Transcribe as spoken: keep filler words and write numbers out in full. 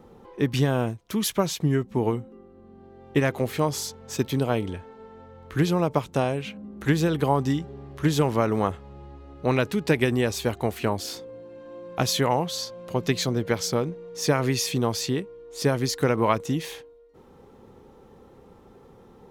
eh bien, tout se passe mieux pour eux. Et la confiance, c'est une règle. Plus on la partage, plus elle grandit, plus on va loin. On a tout à gagner à se faire confiance. Assurance, protection des personnes, services financiers, services collaboratifs.